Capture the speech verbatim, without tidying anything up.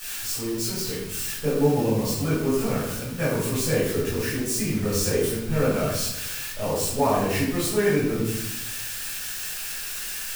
So we insisted that Romola must live with her and never forsake her till she had seen her safe in paradise. Else why had she persuaded them?